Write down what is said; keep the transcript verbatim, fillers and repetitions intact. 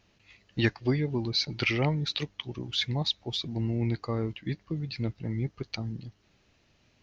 Як виявилося, державні структури усіма способами уникають відповіді на прямі питання.